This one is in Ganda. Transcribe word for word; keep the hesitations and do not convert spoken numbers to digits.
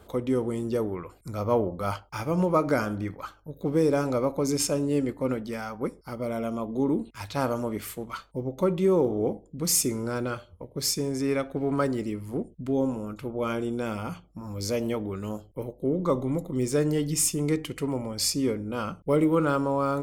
obukodyo obw'enjawulo nga bawuga. Abamu bagambibwa okubeera nga bakozesa nnyo emikono gyabwe, abalala magulu ate abamu bifuba. Obukodyo obwo busiŋŋana okusinziira ku bumanyirivu bw'omuntu bw'alina mu muzannyo guno. Okuwuga gumu ku mizannyo egisinga ettutumu mu nsi yonna, waliwo n'amawanga